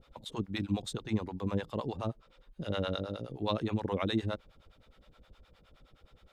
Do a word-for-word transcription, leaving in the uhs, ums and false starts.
المقصود بالمقسطين ربما يقرأها آه ويمر عليها